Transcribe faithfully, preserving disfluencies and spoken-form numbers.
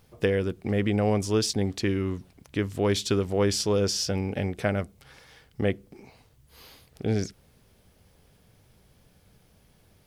there that maybe no one's listening to, give voice to the voiceless, and, and kind of make